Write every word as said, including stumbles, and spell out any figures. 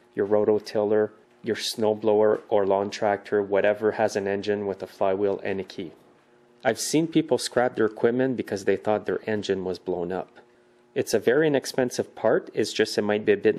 your rototiller, your snowblower or lawn tractor, whatever has an engine with a flywheel and a key. I've seen people scrap their equipment because they thought their engine was blown up. It's a very inexpensive part, it's just it might be a bit